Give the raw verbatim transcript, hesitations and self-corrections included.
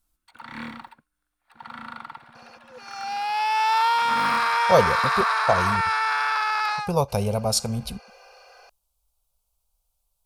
Olha, o Pilotaí, o Pilotaí era basicamente